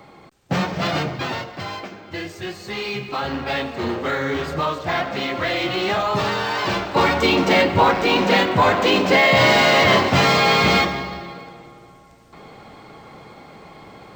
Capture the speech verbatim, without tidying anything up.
This is C Fun, Vancouver's most happy radio. fourteen ten, fourteen ten, fourteen ten.